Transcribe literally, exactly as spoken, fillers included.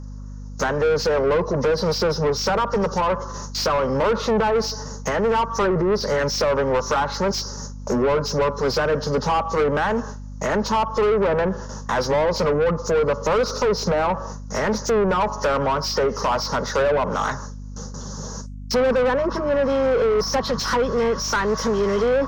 Vendors and local businesses will set up in the park selling merchandise, handing out freebies, and serving refreshments. Awards were presented to the top three men and top three women, as well as an award for the first place male and female Fairmont State Cross Country alumni. You know, the running community is such a tight-knit, fun community.